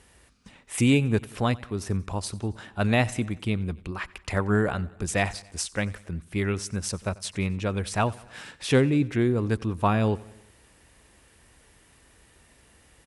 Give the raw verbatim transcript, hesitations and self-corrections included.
Seeing that flight was impossible unless he became the Black Terror and possessed the strength and fearlessness of that strange other self, Shirley drew a little vial